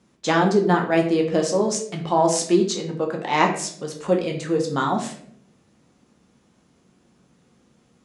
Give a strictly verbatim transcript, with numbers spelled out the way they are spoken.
John did not write the epistles, and Paul's speech in the book of Acts was put into his mouth.